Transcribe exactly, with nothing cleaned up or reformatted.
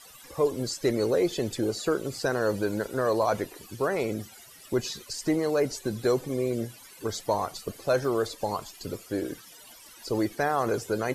potent stimulation to a certain center of the neurologic brain, which stimulates the dopamine response, the pleasure response to the food. So we found as the